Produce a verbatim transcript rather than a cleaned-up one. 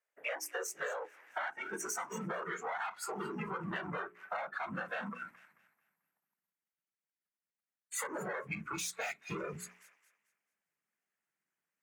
against this bill. I think this is something voters will absolutely remember uh, come November. From a working perspective,